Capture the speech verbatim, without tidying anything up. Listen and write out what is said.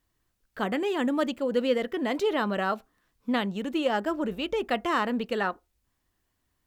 கடனை அனுமதிக்க உதவியதற்கு நன்றி ராமராவ். நான் இறுதியாக ஒரு வீட்டைக் கட்ட ஆரம்பிக்கலாம்.